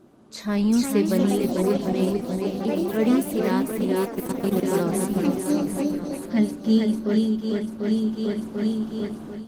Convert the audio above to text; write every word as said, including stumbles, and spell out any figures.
छाइयों से बनी बोट में एक बड़ी सी रात रात हल्की